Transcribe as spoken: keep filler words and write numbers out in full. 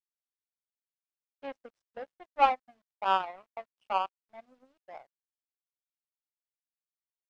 His explicit writing style has shocked many readers.